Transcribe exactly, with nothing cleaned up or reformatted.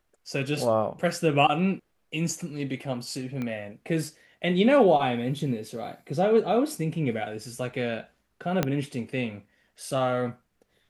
So just wow. press the button, instantly become Superman. Because, and you know why I mentioned this, right? Because I was I was thinking about this. It's like a kind of an interesting thing. So.